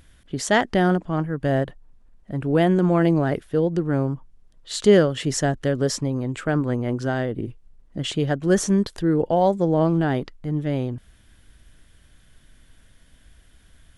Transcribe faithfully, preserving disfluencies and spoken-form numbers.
She sat down upon her bed, and when the morning light filled the room, still she sat there listening in trembling anxiety, as she had listened through all the long night in vain.